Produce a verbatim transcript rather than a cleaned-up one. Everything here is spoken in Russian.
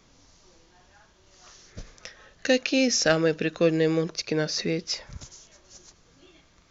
какие самые прикольные мультики на свете